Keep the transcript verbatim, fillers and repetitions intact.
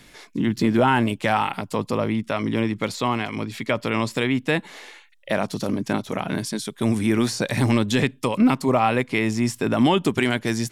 negli ultimi due anni, che ha tolto la vita a milioni di persone, ha modificato le nostre vite, era totalmente naturale, nel senso che un virus è un oggetto naturale che esiste da molto prima che esista